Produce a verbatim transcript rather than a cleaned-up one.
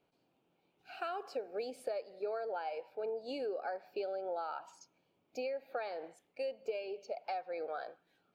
How to reset your life when you are feeling lost. Dear friends, good day to everyone.